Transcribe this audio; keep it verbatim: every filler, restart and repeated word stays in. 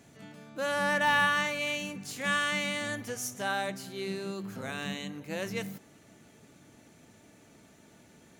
But I ain't trying to start you crying, 'cause you th-